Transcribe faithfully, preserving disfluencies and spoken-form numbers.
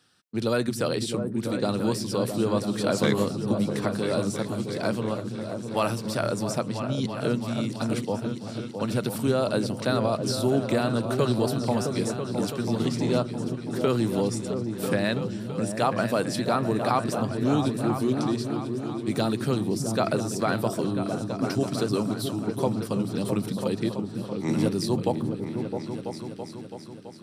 Mittlerweile gibt es ja auch echt schon gute vegane Wurst und so, aber früher war es wirklich einfach nur so wie Kacke. Also es hat wirklich einfach nur, boah, das hat mich, also es hat mich nie irgendwie angesprochen. Und ich hatte früher, als ich noch kleiner war, so gerne Currywurst mit Pommes gegessen. Also ich bin so ein richtiger Currywurst-Fan. Und es gab einfach, als ich vegan wurde, gab es noch nirgendwo wirklich vegane Currywurst. Es gab, also es war einfach utopisch, das irgendwo zu bekommen, in vernünftiger Qualität. Und ich hatte so Bock.